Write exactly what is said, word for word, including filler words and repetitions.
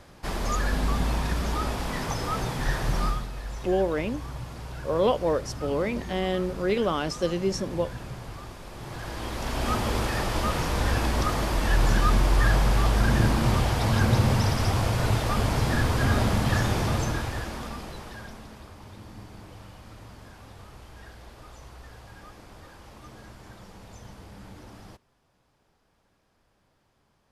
exploring, or a lot more exploring, and realise that it isn't what